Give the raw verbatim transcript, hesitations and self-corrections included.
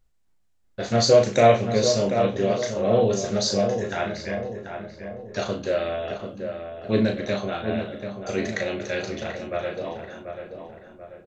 ففي نفس الوقت تعرف القصة وتقضي وقت فراغ، بس في نفس الوقت تتعلم يعني. تاخد ودنك بتاخد على طريقة الكلام بتاعتهم، بتاعت البلد أو